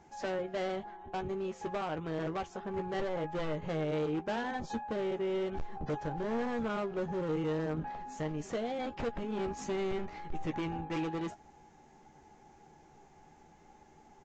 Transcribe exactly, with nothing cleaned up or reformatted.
Söyle anneniz var mı? Varsa hani nerede? Hey ben süperim, Dota'nın Allah'ıyım. Sen ise köpeğimsin. İstediğinde geliriz.